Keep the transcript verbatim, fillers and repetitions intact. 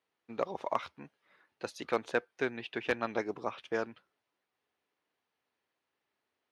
darauf achten, dass die Konzepte nicht durcheinandergebracht werden.